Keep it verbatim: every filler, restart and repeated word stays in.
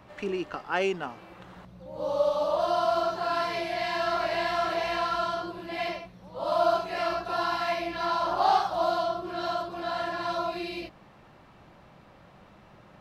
pili i ka aina.